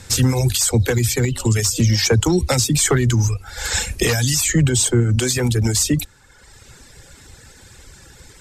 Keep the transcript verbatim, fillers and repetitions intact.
bâtiments qui sont périphériques aux vestiges du château, ainsi que sur les douves. Et à l'issue de ce deuxième diagnostic,